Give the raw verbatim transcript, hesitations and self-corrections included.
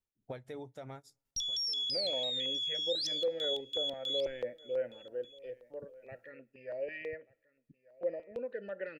¿Cuál te gusta más? ¿Cuál te gusta No, más? a mí cien por ciento me gusta más lo de, lo de Marvel. Es por la cantidad de... Bueno, uno que es más grande,